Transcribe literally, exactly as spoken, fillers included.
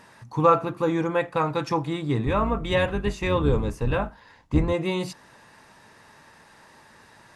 Kulaklıkla yürümek kanka çok iyi geliyor ama bir yerde de şey oluyor mesela. Dinlediğin